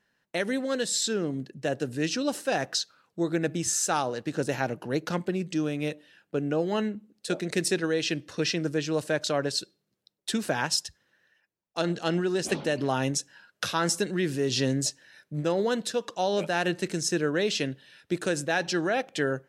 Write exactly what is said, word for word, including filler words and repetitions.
everyone assumed that the visual effects were going to be solid because they had a great company doing it, but no one took in consideration pushing the visual effects artists too fast, un- unrealistic deadlines, constant revisions. No one took all of that into consideration because that director